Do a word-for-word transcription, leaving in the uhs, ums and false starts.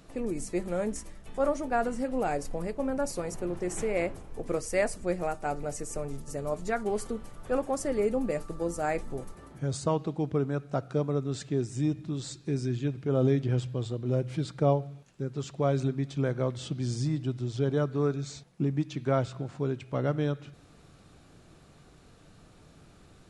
e Luiz Fernandes foram julgadas regulares com recomendações pelo T C E. O processo foi relatado na sessão de dezenove de agosto pelo conselheiro Humberto Bosaico. Ressalta o cumprimento da Câmara dos quesitos exigidos pela Lei de Responsabilidade Fiscal, dentre os quais limite legal do subsídio dos vereadores, limite gasto com folha de pagamento,